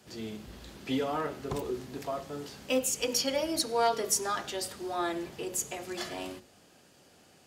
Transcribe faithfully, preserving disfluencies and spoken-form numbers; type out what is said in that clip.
The P R department? It's in today's world, it's not just one, it's everything.